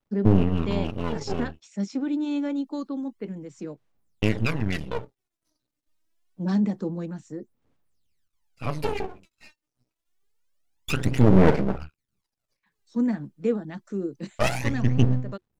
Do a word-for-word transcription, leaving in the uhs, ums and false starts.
それうんもあっうんうて、明日、んうんうん。久しぶりに映画に行こうと思ってるんですよ。え、何見るの？なんだと思います？なんでしょう。ちょっと興味あるな。コナンではなく、コナンもよかったばっ